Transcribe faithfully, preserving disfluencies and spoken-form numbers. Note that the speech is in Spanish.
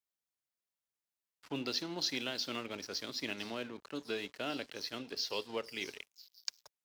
Fundación Mozilla es una organización sin ánimo de lucro dedicada a la creación de software libre.